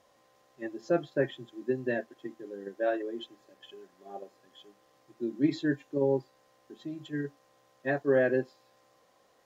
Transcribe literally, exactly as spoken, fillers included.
And the subsections within that particular evaluation section or model section include research goals, procedure, apparatus,